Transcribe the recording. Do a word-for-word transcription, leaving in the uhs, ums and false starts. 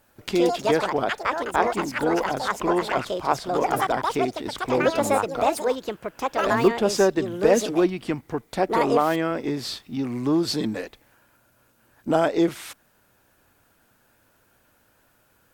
Cage, guess what? I can, I can go as close as possible as that cage is closed and locked up. The best way you can protect a lion Luther said the best way you can protect a lion is you losing it. Now, if